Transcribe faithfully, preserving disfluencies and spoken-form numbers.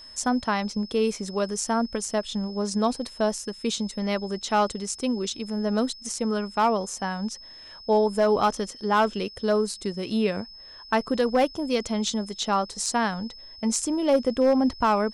Sometimes, in cases where the sound perception was not at first sufficient to enable the child to distinguish even the most dissimilar vowel sounds, although uttered loudly close to the ear, I could awaken the attention of the child to sound and stimulate the dormant power